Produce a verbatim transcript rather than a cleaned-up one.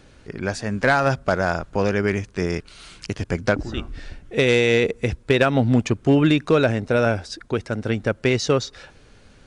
las entradas para poder ver este, este espectáculo? Sí. Eh, esperamos mucho público, las entradas cuestan treinta pesos.